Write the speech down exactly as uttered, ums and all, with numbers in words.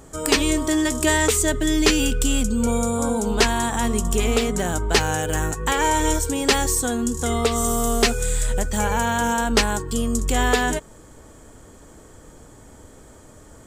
Ganyan talaga sa paligid mo, maaligida parang ahas may nasunto at hahamakin ka.